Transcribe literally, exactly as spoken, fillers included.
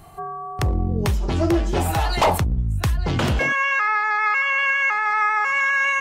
我操，真的假的？